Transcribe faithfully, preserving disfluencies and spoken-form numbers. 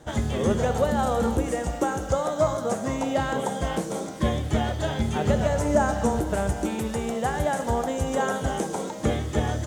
que pueda dormir en paz todos los días, aquel que viva con tranquilidad y armonía.